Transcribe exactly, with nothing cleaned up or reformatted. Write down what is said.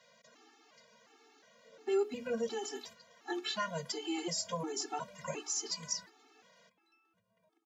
They were people of the desert and clamoured to hear his stories about the great cities.